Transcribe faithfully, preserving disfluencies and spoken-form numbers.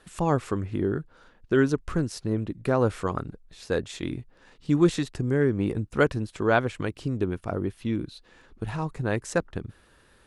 "Far from here there is a prince named Galifron," said she. "He wishes to marry me and threatens to ravish my kingdom if I refuse. But how can I accept him?"